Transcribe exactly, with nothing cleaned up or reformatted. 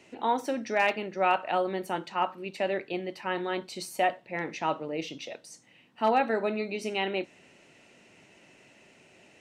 You can also drag and drop elements on top of each other in the timeline to set parent-child relationships. However, when you're using Animate